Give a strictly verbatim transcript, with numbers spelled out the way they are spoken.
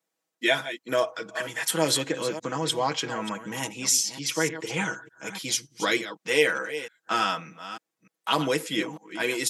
Yeah, you know, I I mean, that's what I was looking like, when I was watching him, I'm like, "Man, he's he's right there. Like, he's right there." Um, I'm with you. I mean,